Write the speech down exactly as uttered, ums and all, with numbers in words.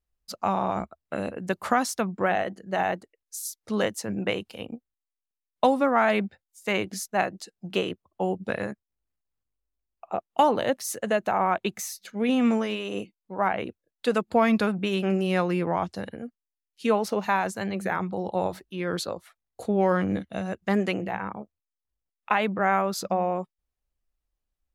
are uh, the crust of bread that splits in baking, overripe figs that gape open, uh, olives that are extremely ripe to the point of being nearly rotten. He also has an example of ears of corn uh, bending down, eyebrows of